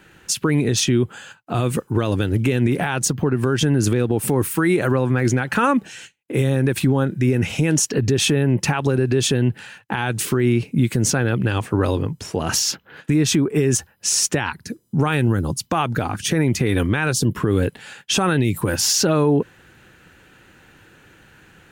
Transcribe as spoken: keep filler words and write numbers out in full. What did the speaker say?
spring issue of Relevant. Again, the ad-supported version is available for free at relevant magazine dot com. And if you want the enhanced edition, tablet edition, ad-free, you can sign up now for Relevant Plus. The issue is stacked. Ryan Reynolds, Bob Goff, Channing Tatum, Madison Pruitt, Shauna Niequist. So